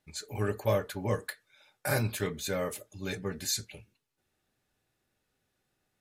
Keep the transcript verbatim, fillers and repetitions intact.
were required to work and to observe labor discipline.